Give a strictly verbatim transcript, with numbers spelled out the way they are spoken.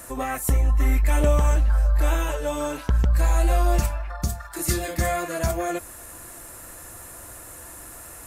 Tú vas a sentir calor, calor, calor. Cause you're the girl that I wanna.